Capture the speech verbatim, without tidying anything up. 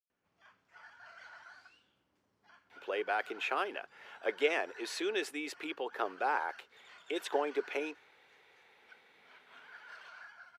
Play back in China. Again, as soon as these people come back, it's going to paint